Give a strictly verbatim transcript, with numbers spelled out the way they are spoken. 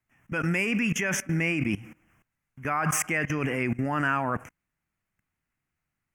But maybe, just maybe, God scheduled a one-hour